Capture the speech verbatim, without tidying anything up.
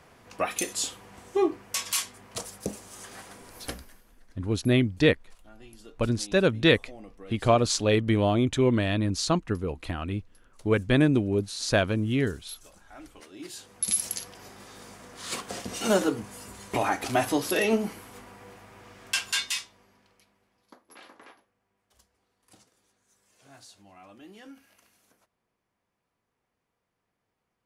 brackets. Woo. And was named Dick. But instead of Dick, he caught a slave belonging to a man in Sumterville County who had been in the woods seven years. Got a handful of these. Another black metal thing. That's some more aluminium.